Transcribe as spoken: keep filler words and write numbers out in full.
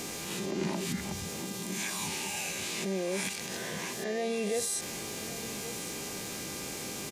And then you just